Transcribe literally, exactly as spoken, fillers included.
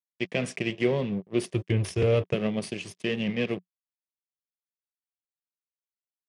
Африканский регион выступил инициатором осуществления мер